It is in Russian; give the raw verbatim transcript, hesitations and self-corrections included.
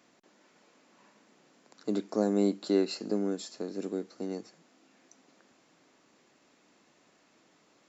реклама ikea все думают что я с другой планеты